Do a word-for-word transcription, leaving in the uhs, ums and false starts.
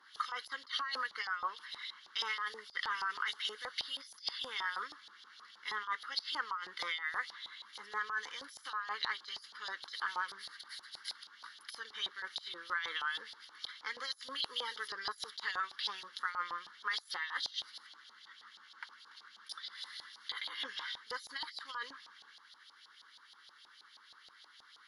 quite some time ago, and um, I paper pieced him, and I put him on there, and then on the inside I just put um, some paper to write on. And this Meet Me Under the Mistletoe came from my stash. This next one